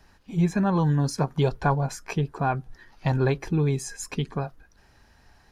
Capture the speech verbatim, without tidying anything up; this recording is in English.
He is an alumnus of the Ottawa Ski Club and Lake Louise Ski Club.